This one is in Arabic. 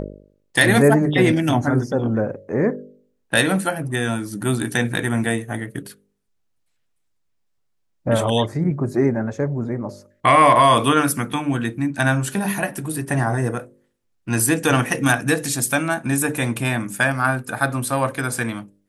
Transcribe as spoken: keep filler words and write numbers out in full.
تقريبا في البداية دي واحد اللي جاي كانت في منه او حاجه زي كده. مسلسل ايه؟ تقريبا في واحد جاي جزء تاني تقريبا جاي حاجه كده. مش آه، هو عارف. في جزئين، انا شايف جزئين اصلا. اه اه دول انا سمعتهم والاتنين، انا المشكله حرقت الجزء التاني عليا بقى. نزلته انا ملحق ما قدرتش استنى، نزل كان كام فاهم، قعدت حد مصور كده سينما.